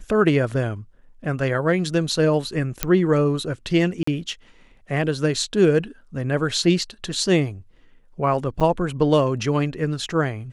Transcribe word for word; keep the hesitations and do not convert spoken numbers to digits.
thirty of them, and they arranged themselves in three rows of ten each, and as they stood, they never ceased to sing, while the paupers below joined in the strain.